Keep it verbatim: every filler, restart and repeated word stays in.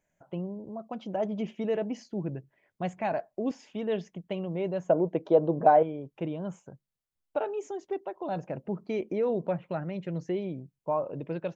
tem uma quantidade de filler absurda. Mas, cara, os fillers que tem no meio dessa luta, que é do Guy criança, pra mim são espetaculares, cara. Porque eu, particularmente, eu não sei qual... Depois eu quero